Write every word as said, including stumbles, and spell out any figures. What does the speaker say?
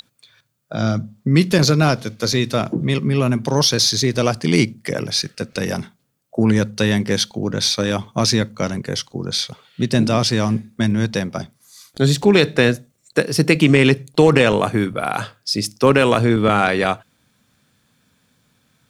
Miten sä näet, että siitä, millainen prosessi siitä lähti liikkeelle sitten teidän kuljettajien keskuudessa ja asiakkaiden keskuudessa? Miten tämä asia on mennyt eteenpäin? No siis kuljettajat, se teki meille todella hyvää, siis todella hyvää ja